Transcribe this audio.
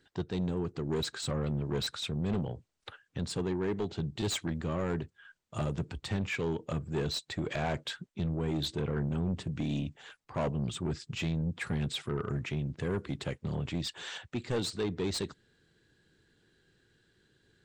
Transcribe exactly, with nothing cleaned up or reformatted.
that they know what the risks are and the risks are minimal. And so they were able to disregard uh, the potential of this to act in ways that are known to be problems with gene transfer or gene therapy technologies, because they basically